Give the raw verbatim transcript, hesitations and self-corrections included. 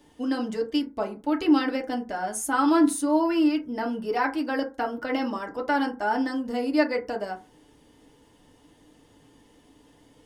ನಮ್ ಜೊತಿ ಪೈಪೋಟಿ ಮಾಡ್ಬೇಕಂತ ಸಾಮಾನ್ ಸೋವಿ ಇಟ್ ನಮ್ ಗಿರಾಕಿಗಳಿಗ್ ತಮ್ ಕಡೆ ಮಾಡ್ಕೊತಾರಂತ ನಂಗ್ ಧೈರ್ಯಗೆಟ್ಟದ.